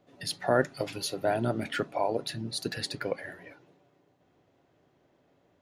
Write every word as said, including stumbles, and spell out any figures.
is part of the Savannah Metropolitan Statistical Area.